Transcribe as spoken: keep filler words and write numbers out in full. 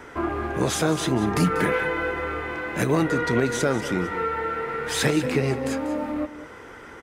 It was something deeper. I wanted to make something sacred,